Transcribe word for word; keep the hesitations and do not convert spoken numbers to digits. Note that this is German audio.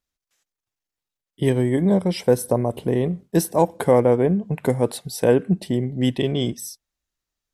Ihre jüngere Schwester Madeleine ist auch Curlerin und gehört zum selben Team wie Denise.